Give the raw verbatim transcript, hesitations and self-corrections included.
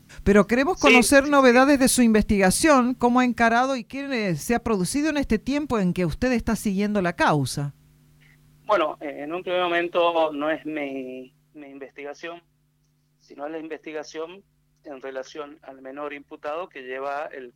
Pero queremos conocer sí. novedades de su investigación, cómo ha encarado y qué se ha producido en este tiempo en que usted está siguiendo la causa. Bueno, en un primer momento no es mi, mi investigación, sino es la investigación en relación al menor imputado que lleva el